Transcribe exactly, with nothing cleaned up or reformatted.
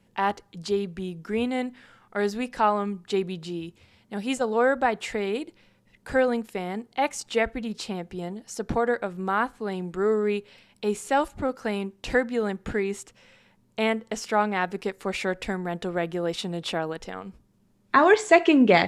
at J B Greenan, or as we call him, J B G. Now, he's a lawyer by trade, curling fan, ex-Jeopardy champion, supporter of Moth Lane Brewery, a self-proclaimed turbulent priest, and a strong advocate for short-term rental regulation in Charlottetown. Our second guest